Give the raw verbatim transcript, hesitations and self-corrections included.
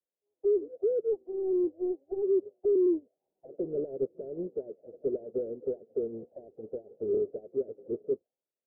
I think a lot of things like saliva interaction, past interactions, that yes, this is